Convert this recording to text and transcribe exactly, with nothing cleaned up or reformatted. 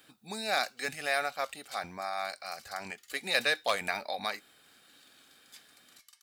เมื่อเดือนที่แล้วนะครับที่ผ่านมาทาง Netflix เนี่ยได้ปล่อยหนังออกมา